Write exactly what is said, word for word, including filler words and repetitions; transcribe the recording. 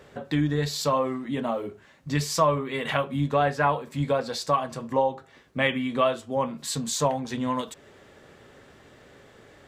do this so, you know, just so it help you guys out. If you guys are starting to vlog, maybe you guys want some songs and you're not